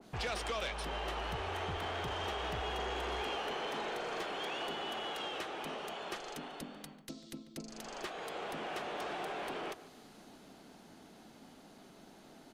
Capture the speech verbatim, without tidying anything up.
Just got it.